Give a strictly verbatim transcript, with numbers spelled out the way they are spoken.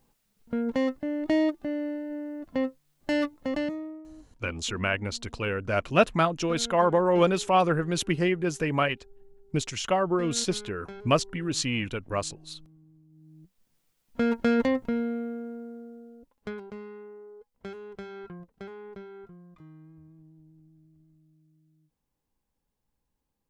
Then Sir Magnus declared that, let Mountjoy Scarborough and his father have misbehaved as they might, Mister Scarborough's sister must be received at Brussels.